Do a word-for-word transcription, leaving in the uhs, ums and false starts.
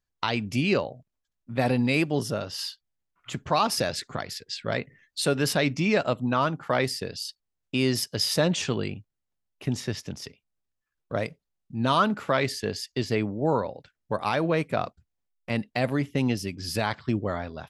ideal that enables us to process crisis, right? So this idea of non-crisis is essentially consistency, right? Non-crisis is a world where I wake up and everything is exactly where I left